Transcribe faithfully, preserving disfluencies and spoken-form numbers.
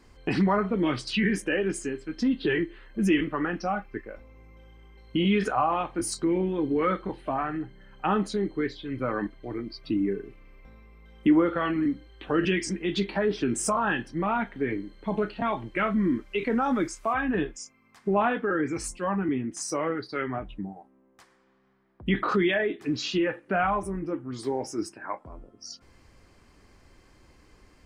and one of the most used datasets for teaching is even from Antarctica. You use R for school or work or fun, answering questions that are important to you. You work on projects in education, science, marketing, public health, government, economics, finance, libraries, astronomy, and so, so much more. You create and share thousands of resources to help others.